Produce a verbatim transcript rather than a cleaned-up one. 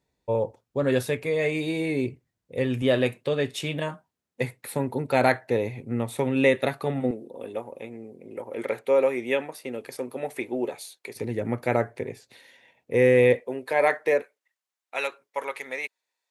O, bueno, yo sé que ahí el dialecto de China es, son con caracteres, no son letras como en los, en los- el resto de los idiomas, sino que son como figuras, que se les llama caracteres. Eh, un carácter, a lo- por lo que me dijo.